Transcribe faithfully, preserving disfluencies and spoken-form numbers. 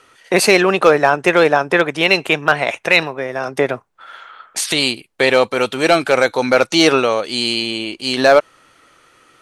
Ese es el único delantero delantero que tienen que es más extremo que delantero. Sí, pero, pero tuvieron que reconvertirlo y, y la